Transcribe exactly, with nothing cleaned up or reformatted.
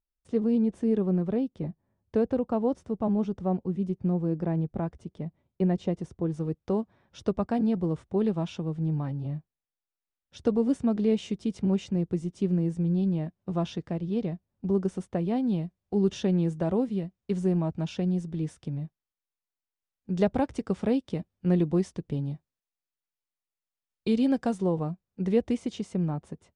Если вы инициированы в рейки, то это руководство поможет вам увидеть новые грани практики и начать использовать то, что пока не было в поле вашего внимания. Чтобы вы смогли ощутить мощные позитивные изменения в вашей карьере, благосостоянии, улучшении здоровья и взаимоотношений с близкими. Для практиков рейки на любой ступени. Ирина Козлова, две тысячи семнадцать.